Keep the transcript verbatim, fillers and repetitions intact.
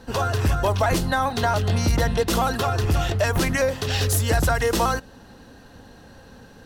But right now, not me, then they call. Every day, see us how they ball.